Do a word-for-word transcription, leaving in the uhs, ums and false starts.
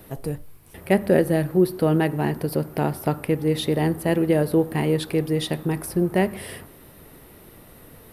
kétezer-húsztól megváltozott a szakképzési rendszer, ugye az ó ká és képzések megszűntek,